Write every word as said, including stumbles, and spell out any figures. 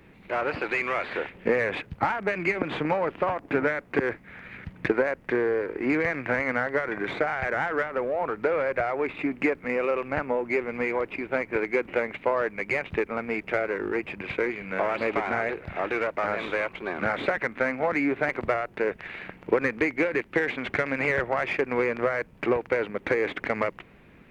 Uh, this is Dean Rusk, sir. Yes, I've been giving some more thought to that, uh, to that uh, U N thing, and I got to decide. I rather want to do it. I wish you'd get me a little memo giving me what you think are the good things for it and against it, and let me try to reach a decision. Uh, oh, that's maybe fine. Tonight. I'll, do, I'll do that by now, the end of the afternoon. Now, second thing, what do you think about? Uh, wouldn't it be good if Pearson's coming here? Why shouldn't we invite Lopez Mateus to come up?